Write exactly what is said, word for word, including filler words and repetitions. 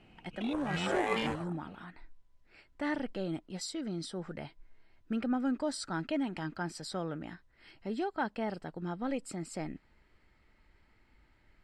että mulla on suhde Jumalaan. Tärkein ja syvin suhde, minkä mä voin koskaan kenenkään kanssa solmia. Ja joka kerta, kun mä valitsen sen,